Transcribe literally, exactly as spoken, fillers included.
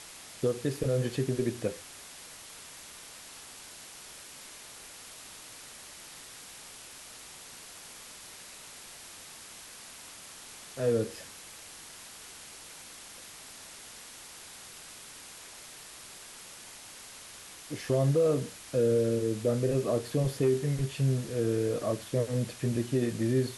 dört beş sene önce çekildi bitti. Evet. Şu anda e, ben biraz aksiyon sevdiğim için e, aksiyon tipindeki dizi